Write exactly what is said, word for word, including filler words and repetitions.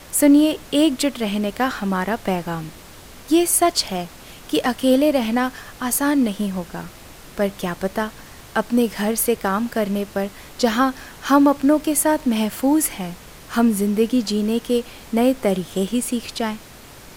سنیے ایک جٹ رہنے کا ہمارا پیغام۔ یہ سچ ہے کہ اکیلے رہنا آسان نہیں ہوگا، پر کیا پتہ اپنے گھر سے کام کرنے پر، جہاں ہم اپنوں کے ساتھ محفوظ ہیں، ہم زندگی جینے کے نئے طریقے ہی سیکھ جائیں۔